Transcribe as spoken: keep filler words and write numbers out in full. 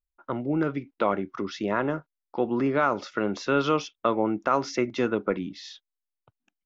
amb una victòria prussiana que obligà als francesos a aguantar el setge de París.